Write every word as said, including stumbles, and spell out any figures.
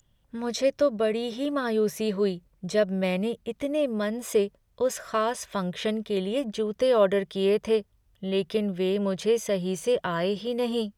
मुझे तो बड़ी ही मायूसी हुई जब मैंने इतने मन से उस ख़ास फंक्शन के लिए जूते ऑर्डर किए थे, लेकिन वे मुझे सही से आए ही नहीं।